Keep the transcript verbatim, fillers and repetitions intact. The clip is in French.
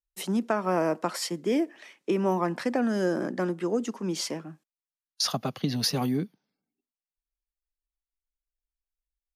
fini par, euh, par céder et m'ont rentré dans le, dans le bureau du commissaire. Ne sera pas prise au sérieux?